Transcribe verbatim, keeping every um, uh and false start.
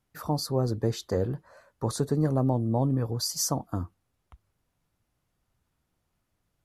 Françoise Bechtel pour soutenir l'amendement numéro six cent un.